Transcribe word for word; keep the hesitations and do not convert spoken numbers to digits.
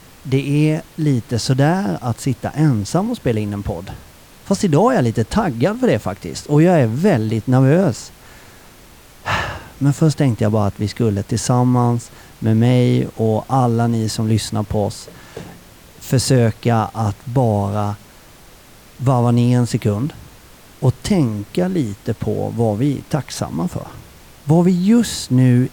Det är lite sådär att sitta ensam och spela in en podd. Fast idag är jag lite taggad för det faktiskt. Och jag är väldigt nervös. Men först tänkte jag bara att vi skulle tillsammans med mig och alla ni som lyssnar på oss försöka att bara varva ner en sekund och tänka lite på vad vi är tacksamma för. Vad vi just nu